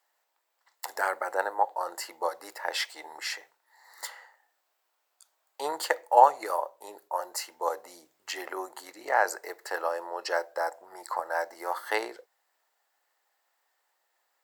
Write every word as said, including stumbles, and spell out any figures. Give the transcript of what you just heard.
در بدن ما آنتیبادی تشکیل میشه. اینکه آیا این آنتیبادی جلوگیری از ابتلای مجدد میکند یا خیر